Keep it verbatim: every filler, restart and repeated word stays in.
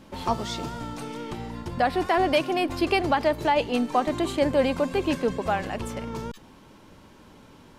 অবশ্যই। দর্শক তাহলে দেখে নিই chicken butterfly in potato shell তৈরি করতে কি কি উপকরণ লাগছে।